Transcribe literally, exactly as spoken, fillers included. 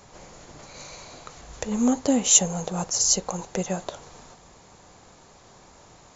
перемотай еще на двадцать секунд вперед